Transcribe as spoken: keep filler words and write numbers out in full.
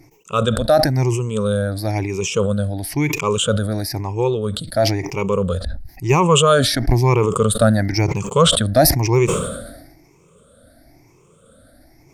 А депутати не розуміли взагалі, за що вони голосують, а лише дивилися на голову, який каже, як треба робити. Я вважаю, що прозоре використання бюджетних коштів дасть можливість